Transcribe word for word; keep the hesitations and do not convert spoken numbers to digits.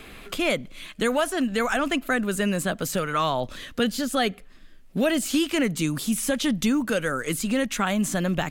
kid. There wasn't, there. I don't think Fred was in this episode at all, but it's just like, what is he going to do? He's such a do-gooder. Is he going to try and send him back